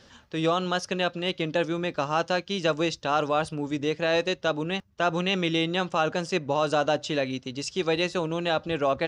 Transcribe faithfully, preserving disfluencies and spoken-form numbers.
तो Elon Musk ने अपने एक इंटरव्यू में कहा था कि जब वो स्टार वार्स मूवी देख रहे थे तब उन्हें तब उन्हें मिलेनियम फाल्कन से बहुत ज़्यादा अच्छी लगी थी, जिसकी वजह से उन्होंने अपने रॉकेट